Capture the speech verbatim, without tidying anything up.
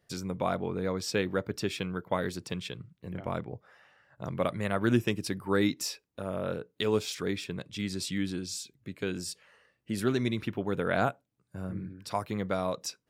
in the Bible. They always say repetition requires attention in yeah. the Bible. Um, but man, I really think it's a great uh, illustration that Jesus uses because he's really meeting people where they're at, um, mm. talking about